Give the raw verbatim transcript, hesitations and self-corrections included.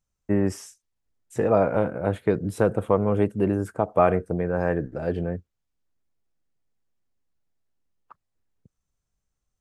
Sei lá, a- acho que de certa forma é um jeito deles escaparem também da realidade, né?